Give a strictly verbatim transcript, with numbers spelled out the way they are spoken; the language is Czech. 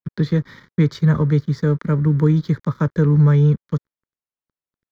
protože většina obětí se opravdu bojí těch pachatelů, mají